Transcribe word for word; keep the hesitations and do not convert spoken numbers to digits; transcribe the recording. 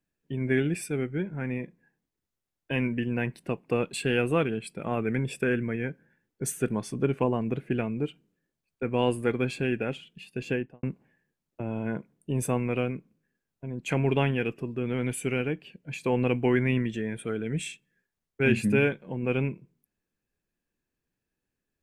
İndiriliş sebebi hani en bilinen kitapta şey yazar ya işte Adem'in işte elmayı ısırmasıdır falandır filandır. İşte bazıları da şey der işte şeytan eee, insanların hani çamurdan yaratıldığını öne sürerek işte onlara boyun eğmeyeceğini söylemiş. Hı Ve hı. işte onların